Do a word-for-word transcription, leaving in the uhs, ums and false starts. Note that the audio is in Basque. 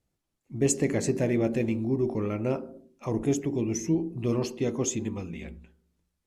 Beste kazetari baten inguruko lana aurkeztuko duzu Donostiako Zinemaldian.